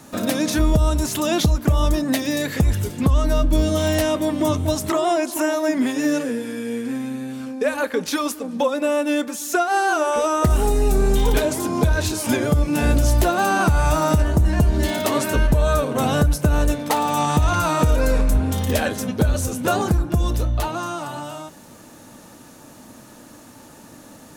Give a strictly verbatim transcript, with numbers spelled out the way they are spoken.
Ничего не слышал, кроме них. Их так много было, я бы мог построить целый мир. Я хочу с тобой на небеса. Без тебя счастливым мне не стать. Но с тобой раем станет ад. Я тебя создал как будто ад.